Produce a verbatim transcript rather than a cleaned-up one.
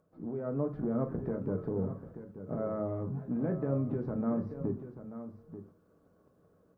We are not, we are not perturbed at all. Uh, let them just announce the